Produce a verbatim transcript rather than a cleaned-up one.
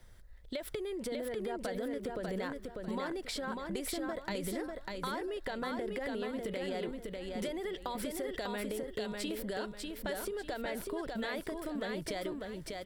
Lieutenant general గా పదోన్నతి పొందిన మానెక్ షా డిసెంబర్ ఐదున ఆర్మీ కమాండర్ గా నియమితుడయ్యారు. General officer commanding in chief గా పశ్చిమ కమాండ్ కు నాయకత్వం వహించారు.